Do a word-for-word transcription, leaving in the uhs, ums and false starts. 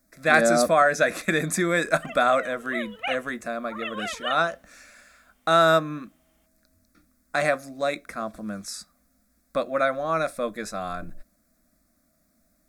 That's yeah. as far as I get into it about every every time I give it a shot. Um, I have light compliments, but what I want to focus on